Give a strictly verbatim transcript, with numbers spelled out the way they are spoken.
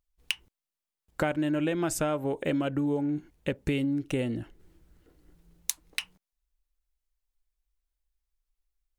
Kar neno le ma Tsavo e maduong' e piny Kenya.